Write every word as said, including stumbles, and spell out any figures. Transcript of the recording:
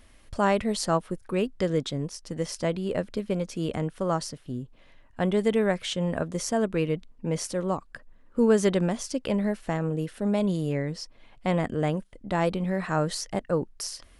applied herself with great diligence to the study of divinity and philosophy, under the direction of the celebrated Mister Locke, who was a domestic in her family for many years, and at length died in her house at Oates.